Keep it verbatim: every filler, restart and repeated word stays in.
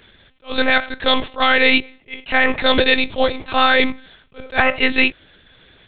Doesn't have to come Friday. It can come at any point in time, but that is a